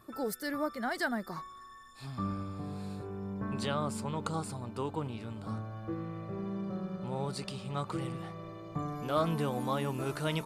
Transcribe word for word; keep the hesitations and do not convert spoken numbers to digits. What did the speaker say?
服を捨てるわけないじゃないか。じゃあその母さんはどこにいるんだ。もうじき日が暮れる。なんでお前を迎えに